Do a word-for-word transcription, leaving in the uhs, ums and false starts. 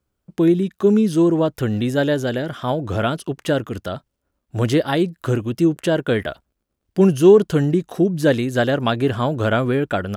पयलीं कमी जोर वा थंडी जाल्या जाल्यार हांव घरांच उपचार करतां. म्हजे आईक घरगुती उपचार कळटा. पूण जोर थंडी खूब जाली जाल्यार मागीर हांव घरा वेळ काडना.